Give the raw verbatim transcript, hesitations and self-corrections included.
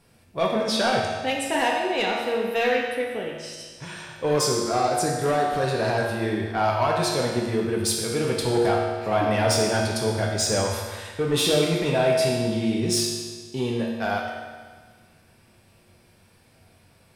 Welcome to the show. Thanks for having me. I feel very privileged. Awesome. Uh, it's a great pleasure to have you. Uh, I'm just going to give you a bit of a, a bit of a talk up right now, so you don't have to talk up yourself. But Michelle, you've been eighteen years in. Uh,